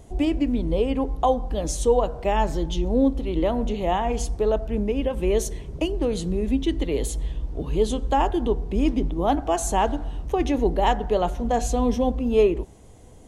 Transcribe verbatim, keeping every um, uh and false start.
O P I B mineiro alcançou a casa de um trilhão de reais pela primeira vez em dois mil e vinte e três. O resultado do P I B do ano passado foi divulgado pela Fundação João Pinheiro.